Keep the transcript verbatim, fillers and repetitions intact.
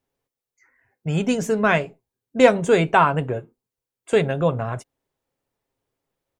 你一定是卖量最大那个最能够拿。